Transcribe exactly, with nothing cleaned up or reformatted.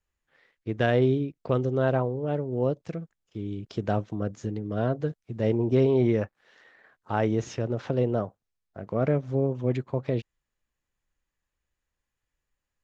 E daí, quando não era um, era um outro que, que dava uma desanimada, e daí ninguém ia. Aí esse ano eu falei, não, agora eu vou, vou de qualquer